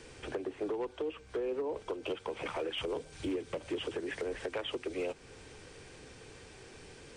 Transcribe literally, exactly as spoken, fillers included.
setenta y cinco votos, pero con tres concejales solo, y el Partido Socialista en este caso tenía